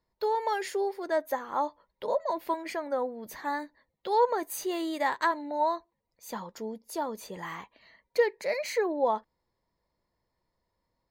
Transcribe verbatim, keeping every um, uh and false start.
多么舒服的澡，多么丰盛的午餐，多么惬意的按摩！小猪叫起来，这真是我